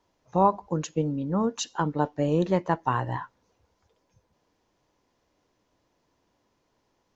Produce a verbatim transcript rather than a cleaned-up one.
Foc uns vint minuts amb la paella tapada.